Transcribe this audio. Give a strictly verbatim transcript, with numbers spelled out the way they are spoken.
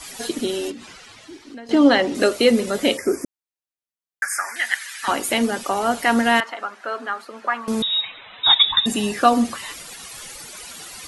Chị thì nói chung là đầu tiên mình có thể thử hỏi xem là có camera chạy bằng cơm nào xung quanh gì không.